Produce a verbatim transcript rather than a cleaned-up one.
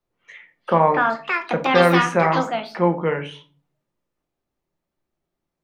called Called Capitalism Capitalism Cougars. Cougars.